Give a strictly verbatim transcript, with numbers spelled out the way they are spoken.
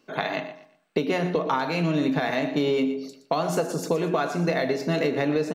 रखा है, ठीक है। तो आगे इन्होंने लिखा है कि on successfully passing the additional evaluation